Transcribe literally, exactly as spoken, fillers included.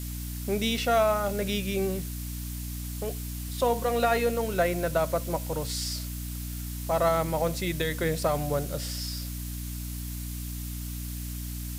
hindi siya nagiging sobrang layo nung line na dapat makross para makonsider ko yung someone as